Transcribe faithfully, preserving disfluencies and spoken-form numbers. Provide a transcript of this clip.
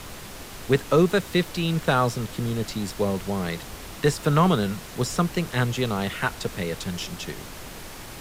With over fifteen thousand communities worldwide, this phenomenon was something Angie and I had to pay attention to.